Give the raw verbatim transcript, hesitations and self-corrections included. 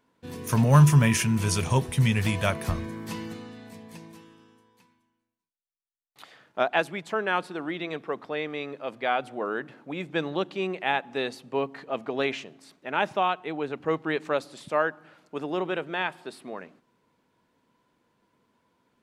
For more information, visit hope community dot com. Uh, as we turn now to the reading and proclaiming of God's Word, we've been looking at this book of Galatians. And I thought it was appropriate for us to start with a little bit of math this morning.